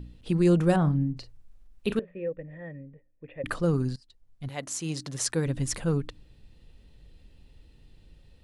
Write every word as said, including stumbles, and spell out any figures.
He wheeled round. It was the open hand, which had closed and had seized the skirt of his coat.